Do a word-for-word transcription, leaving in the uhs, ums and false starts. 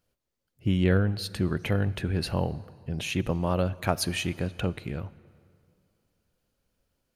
He yearns to return to his home in Shibamata, Katsushika, Tokyo.